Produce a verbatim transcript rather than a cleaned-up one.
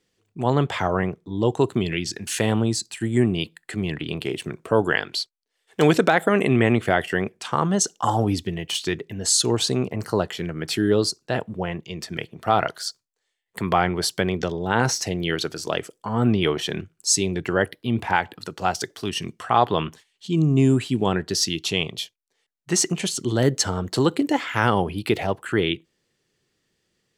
while empowering local communities and families through unique community engagement programs. Now, with a background in manufacturing, Tom has always been interested in the sourcing and collection of materials that went into making products. Combined with spending the last ten years of his life on the ocean, seeing the direct impact of the plastic pollution problem, he knew he wanted to see a change. This interest led Tom to look into how he could help create